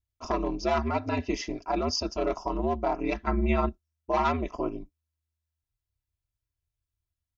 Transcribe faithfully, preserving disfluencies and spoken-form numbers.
خانم زحمت نکشین، الان ستاره خانم و بقیه هم میان با هم میخوریم.